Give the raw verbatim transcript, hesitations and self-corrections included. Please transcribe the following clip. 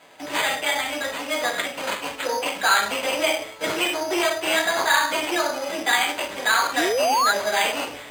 इसलिए वो भी अब का साथ देगी और वो भी डायन के खिलाफ लड़ती नजर आएगी।